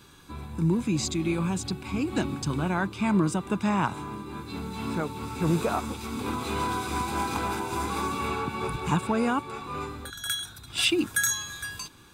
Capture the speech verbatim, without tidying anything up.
The movie studio has to pay them to let our cameras up the path. So, here we go. Halfway up, sheep.